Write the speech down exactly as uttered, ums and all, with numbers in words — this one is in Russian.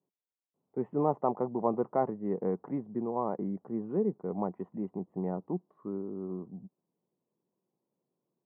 То есть у нас там как бы в андеркарде э, Крис Бенуа и Крис Джерико, матчи с лестницами, а тут э,